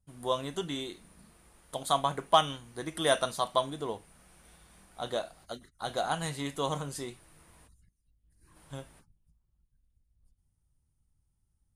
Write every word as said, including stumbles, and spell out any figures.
buangnya tuh di tong sampah depan, jadi kelihatan satpam gitu loh. Agak ag- agak aneh sih itu orang sih.